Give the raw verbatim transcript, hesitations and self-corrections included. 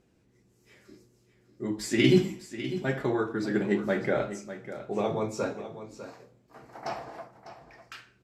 Oopsie. Oopsie. My coworkers are gonna hate my guts. My guts. Hold on one second. Hold on one second.